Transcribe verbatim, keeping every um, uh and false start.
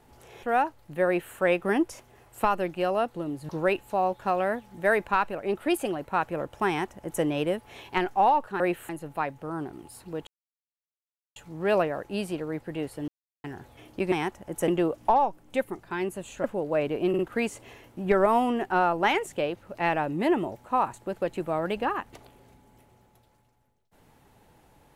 Very fragrant. Fothergilla blooms great fall color, very popular, increasingly popular plant. It's a native, and all kinds of viburnums, which really are easy to reproduce in this manner. You can plant, it's and do all different kinds of shrubs, a way to increase your own uh, landscape at a minimal cost with what you've already got.